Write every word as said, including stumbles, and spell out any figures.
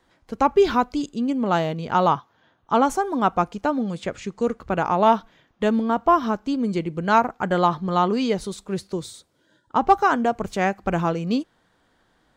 tetapi hati ingin melayani Allah. Alasan mengapa kita mengucap syukur kepada Allah dan mengapa hati menjadi benar adalah melalui Yesus Kristus. Apakah Anda percaya kepada hal ini?